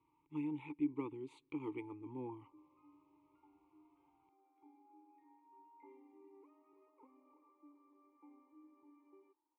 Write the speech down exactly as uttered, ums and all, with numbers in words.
My unhappy brother is starving on the moor.